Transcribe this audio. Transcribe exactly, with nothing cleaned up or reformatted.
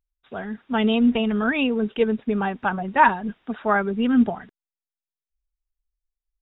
My name, Dana Marie, was given to me by, by my dad before I was even born.